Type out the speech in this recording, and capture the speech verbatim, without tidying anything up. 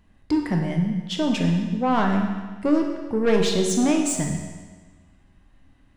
Do come in, children. Why, good gracious, Mason!